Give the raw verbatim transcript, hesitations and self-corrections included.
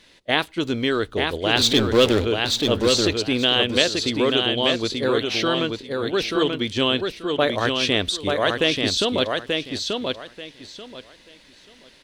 After the miracle, After the lasting the brotherhood, lasting of the sixty-nine Mets, he wrote it along with Eric Sherman. We're thrilled to be joined by Art Shamsky. Art, thank you so much. Art, thank you so much.